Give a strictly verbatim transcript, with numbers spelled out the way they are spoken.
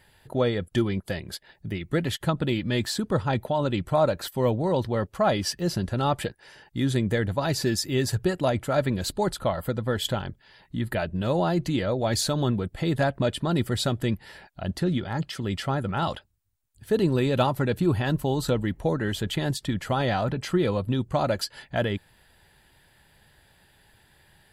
way of doing things. The British company makes super high-quality products for a world where price isn't an option. Using their devices is a bit like driving a sports car for the first time. You've got no idea why someone would pay that much money for something until you actually try them out. Fittingly, it offered a few handfuls of reporters a chance to try out a trio of new products at a